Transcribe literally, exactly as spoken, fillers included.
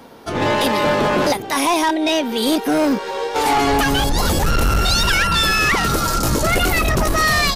लगता है हमने वीर को